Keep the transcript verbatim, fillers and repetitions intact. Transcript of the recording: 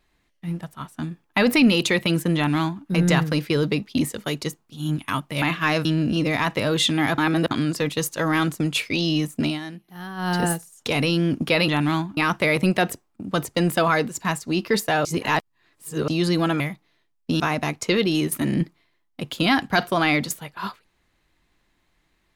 I think that's awesome. I would say nature things in general. Mm. I definitely feel a big piece of like just being out there. My high of being either at the ocean or up I'm in the mountains or just around some trees, man. Yes. Just getting, getting general out there. I think that's what's been so hard this past week or so. That's usually one of my vibe activities and I can't. Pretzel and I are just like, oh,